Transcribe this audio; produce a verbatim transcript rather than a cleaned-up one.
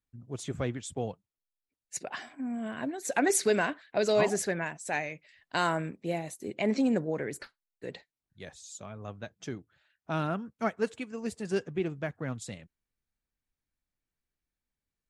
What's your favorite sport? Uh, I'm not. I'm a swimmer. I was always oh. a swimmer. So, um, yes, anything in the water is good. Yes, I love that too. Um, all right, let's give the listeners a, a bit of background, Sam.